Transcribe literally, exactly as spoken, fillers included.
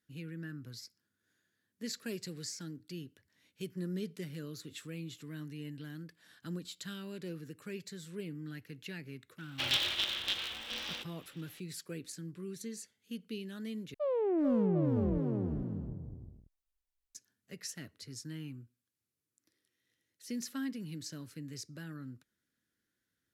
He remembers. This crater was sunk deep, hidden amid the hills which ranged around the inland and which towered over the crater's rim like a jagged crown. Apart from a few scrapes and bruises, he'd been uninjured, except his name. Since finding himself in this barren